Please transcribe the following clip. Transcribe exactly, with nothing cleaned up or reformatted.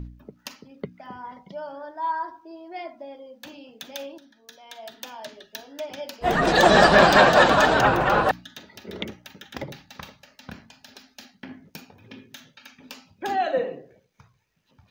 चिट्टा चोला सीवे दर्जी नहीं बुले दाल चले